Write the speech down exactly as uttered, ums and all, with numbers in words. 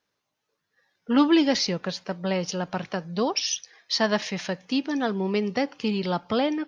L'obligació que estableix l'apartat dos s'ha de fer efectiva en el moment d'adquirir la plena